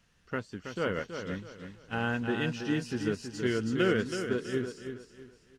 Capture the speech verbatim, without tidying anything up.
impressive show, actually. And it introduces us to a Lewis that is